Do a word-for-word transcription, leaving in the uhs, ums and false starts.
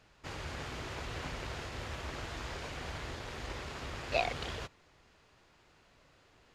Daddy.